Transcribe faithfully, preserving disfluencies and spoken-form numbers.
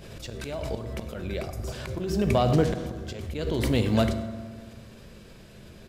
Check किया और पकड़ लिया। पुलिस ने बाद में चेक किया तो उसमें हिमाचल